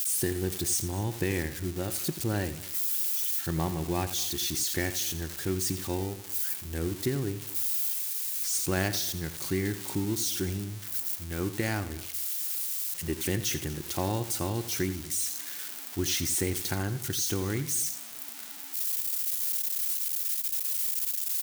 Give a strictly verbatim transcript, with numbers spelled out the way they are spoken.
There lived a small bear who loved to play. Her mama watched as she scratched in her cozy hole, no dilly. Splashed in her clear, cool stream, no dally. And adventured in the tall, tall trees. Would she save time for stories?